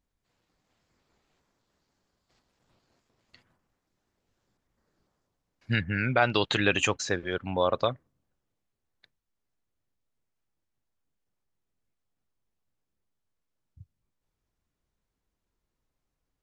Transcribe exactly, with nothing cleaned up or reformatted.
Hı hı, ben de o türleri çok seviyorum bu arada.